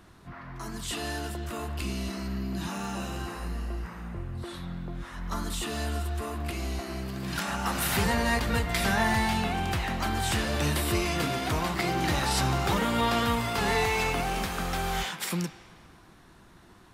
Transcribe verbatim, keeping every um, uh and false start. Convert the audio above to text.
On the trail of broken hearts, on the trail of broken hearts, I'm feeling like McClane. On the trail, bare feet and brokenness, I wanna run away from the